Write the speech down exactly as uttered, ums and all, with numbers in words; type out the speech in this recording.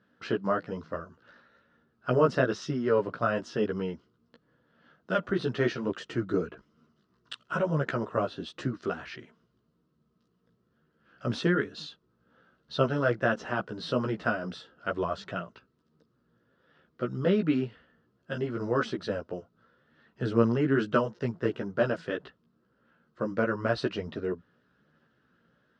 bullshit marketing firm. I once had a C E O of a client say to me, "That presentation looks too good. I don't want to come across as too flashy." I'm serious. Something like that's happened so many times, I've lost count. But maybe an even worse example is when leaders don't think they can benefit from better messaging to their